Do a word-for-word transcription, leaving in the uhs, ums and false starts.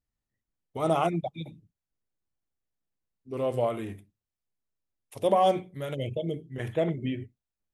وانا عندي. برافو عليك. فطبعا ما انا مهتم مهتم بيه.